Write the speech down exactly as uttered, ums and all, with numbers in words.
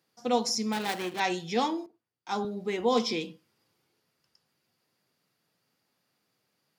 próxima, la de Gaillon Aubevoye.